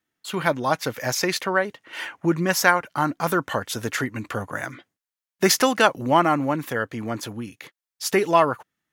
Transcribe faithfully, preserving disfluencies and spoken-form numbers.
who had lots of essays to write would miss out on other parts of the treatment program. They still got one-on-one therapy once a week. State law required